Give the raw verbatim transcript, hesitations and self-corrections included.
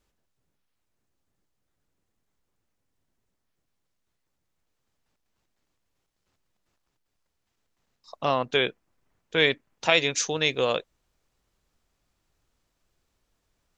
嗯，对对，他已经出那个